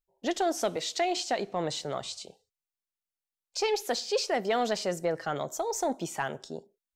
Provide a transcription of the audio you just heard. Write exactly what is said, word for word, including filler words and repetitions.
życząc sobie szczęścia i pomyślności. Czymś, co ściśle wiąże się z Wielkanocą, są pisanki.